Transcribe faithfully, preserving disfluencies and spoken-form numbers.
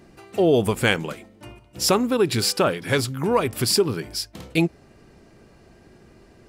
All the family. Sun Village Estate has great facilities, including